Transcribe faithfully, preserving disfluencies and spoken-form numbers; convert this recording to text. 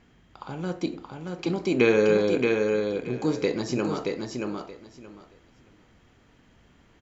Allah take Allah cannot take the cannot take the bungkus that nasi lemak that nasi lemak that nasi lemak